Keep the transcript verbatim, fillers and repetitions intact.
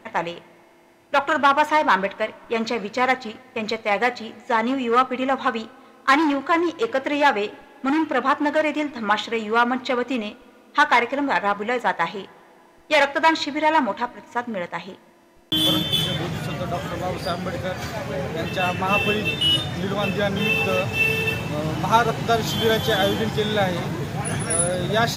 आले. डॉक्टर बाबासाहेब आंबेडकर यांच्या विचाराची, त्यांच्या त्यागाची जाणीव युवा पिढीला व्हावी आणि युवकांनी एकत्र यावे म्हणून प्रभातनगर येथील धम्माश्रय युवा मंचच्या वतीने हा कार्यक्रम राबवला जात आहे. या रक्तदान शिबिराला मोठा प्रतिसाद मिळत आहे. डॉक्टर बाबासाहेब आंबेडकर यांच्या महापरिनिर्वाण दिनानिमित्त महारक्तदान शिबिराचे आयोजन केलेले आहे. या